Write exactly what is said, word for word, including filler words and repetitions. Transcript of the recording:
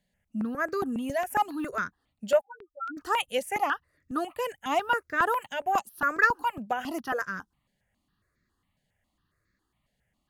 ᱱᱚᱶᱟ ᱫᱚ ᱱᱤᱨᱟᱥᱟᱱ ᱦᱩᱭᱩᱜᱼᱟ ᱡᱚᱠᱷᱚᱱ ᱯᱟᱱᱛᱷᱟᱭ ᱮᱥᱮᱨᱟ ᱱᱚᱝᱠᱟᱱ ᱟᱭᱢᱟ ᱠᱟᱨᱚᱱ ᱟᱵᱚᱣᱟᱜ ᱥᱟᱢᱲᱟᱣ ᱠᱷᱚᱱ ᱵᱟᱦᱨᱮ ᱪᱟᱞᱟᱜᱼᱟ ᱾